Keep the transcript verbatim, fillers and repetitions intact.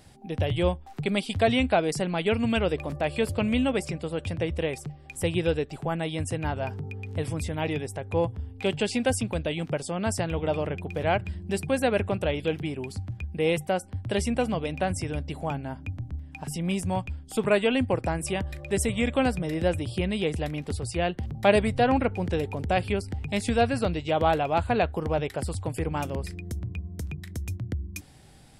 Detalló que Mexicali encabeza el mayor número de contagios con mil novecientos ochenta y tres, seguido de Tijuana y Ensenada. El funcionario destacó que ochocientas cincuenta y una personas se han logrado recuperar después de haber contraído el virus. De estas, trescientas noventa han sido en Tijuana. Asimismo, subrayó la importancia de seguir con las medidas de higiene y aislamiento social para evitar un repunte de contagios en ciudades donde ya va a la baja la curva de casos confirmados.